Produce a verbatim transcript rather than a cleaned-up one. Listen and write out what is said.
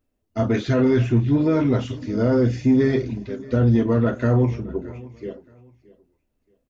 A pesar de sus dudas, la sociedad decide intentar llevar a cabo su proposición.